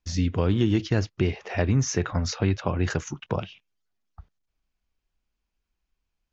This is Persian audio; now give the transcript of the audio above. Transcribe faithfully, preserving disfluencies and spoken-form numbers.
زیبایی یکی از بهترین سکانس های تاریخ فوتبال.